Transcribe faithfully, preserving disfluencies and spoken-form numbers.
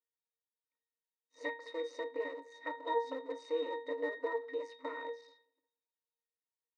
Six recipients have also received the Nobel Peace Prize.